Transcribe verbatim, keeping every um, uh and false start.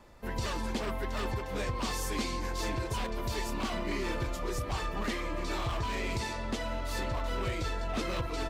Earth, perfect earth to plant my seed. She the type to fix my meal and twist my brain, you know what I mean? She my queen, I love her to